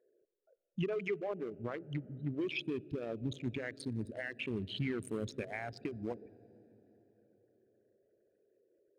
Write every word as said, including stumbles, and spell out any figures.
You know, you wonder, right? You you wish that uh, Mister Jackson was actually here for us to ask him what